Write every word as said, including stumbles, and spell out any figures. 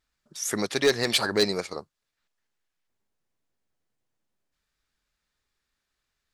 في ماتيريال هي مش عجباني مثلا.